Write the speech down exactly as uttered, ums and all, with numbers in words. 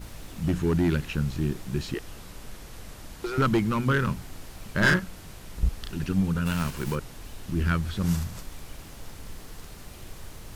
before the elections this year. This is a big number, you know. Eh? A little more than halfway, but we have some